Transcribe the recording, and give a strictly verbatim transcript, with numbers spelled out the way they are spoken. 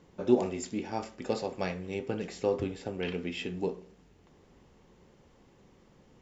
do on his behalf because of my neighbour next door doing some renovation work